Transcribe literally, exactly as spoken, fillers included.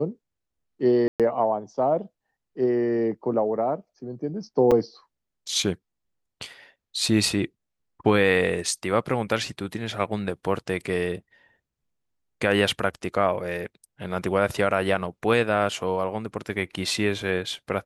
eh, avanzar, eh, colaborar, ¿sí me entiendes? Todo esto. Sí, sí, sí. Pues te iba a preguntar si tú tienes algún deporte que, que hayas practicado eh, en la antigüedad y ahora ya no puedas, o algún deporte que quisieses practicar.